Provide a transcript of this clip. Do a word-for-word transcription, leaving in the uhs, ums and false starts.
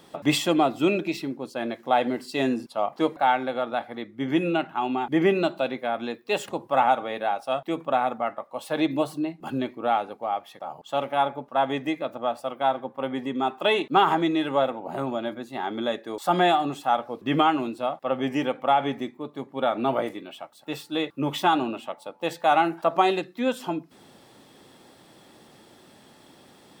विश्वमा जुन किसिमको चाहिँ क्लाइमेट चेन्ज छ त्यो कारणले गर्दाखेरि विभिन्न ठाउँमा विभिन्न तरिकाहरूले त्यसको प्रहार भइरहेछ। त्यो प्रहारबाट कसरी बच्ने भन्ने कुरा आजको आवश्यकता हो। सरकारको प्राविधिक अथवा सरकारको प्रविधि मात्रैमा हामी निर्भर भयौं भनेपछि हामीलाई त्यो समय अनुसारको डिमान्ड हुन्छ, प्रविधि र प्राविधिकको त्यो पूरा नभइदिन सक्छ, त्यसले नोक्सान हुन सक्छ। त्यसकारण तपाईले त्यो